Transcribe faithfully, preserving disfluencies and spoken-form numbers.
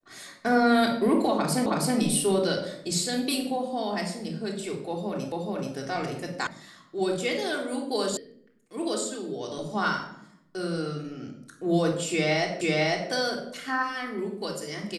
嗯，如果好像好像你说的，你生病过后，还是你喝酒过后，你过后你得到了一个答案，我觉得如果是如果是我的话，嗯，我觉觉得他如果怎样给